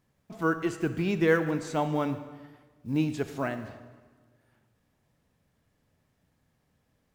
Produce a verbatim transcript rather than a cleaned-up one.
Comfort is to be there when someone needs a friend.